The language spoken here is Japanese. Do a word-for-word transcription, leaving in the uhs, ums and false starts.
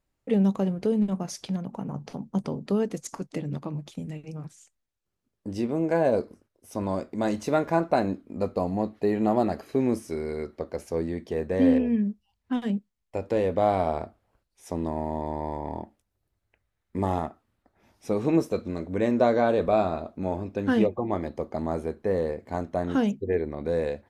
料理の中でもどういうのが好きなのかなと、あとどうやって作ってるのかも気になります。自分がその、まあ、一番簡単だと思っているのはなんかフムスとかそういう系で、うん。はい。例えばそのまあそうフムスだとなんかブレンダーがあればもう本当にはい。ひよこ豆とか混ぜて簡単にはい。作れるので、